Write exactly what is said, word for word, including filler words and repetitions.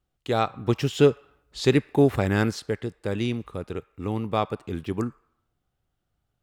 کیٛاہ بہٕ چھُسہٕ سِرپکو فاینانٛس پٮ۪ٹھ تعلیٖم خٲطرٕ لون باپتھ الیجبل؟